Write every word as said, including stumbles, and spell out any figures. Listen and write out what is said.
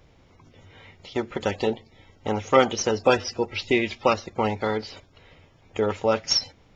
to keep it protected. And the front just says Bicycle Prestige plastic playing cards, Duraflex.